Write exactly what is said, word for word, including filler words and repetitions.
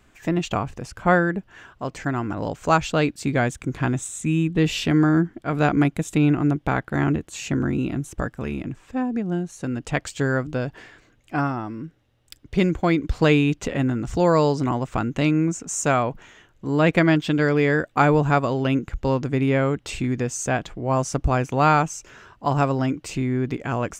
finished off this card. I'll turn on my little flashlight so you guys can kind of see the shimmer of that mica stain on the background. It's shimmery and sparkly and fabulous, and the texture of the um, pinpoint plate and then the florals and all the fun things. So like I mentioned earlier, I will have a link below the video to this set while supplies last. I'll have a link to the Alex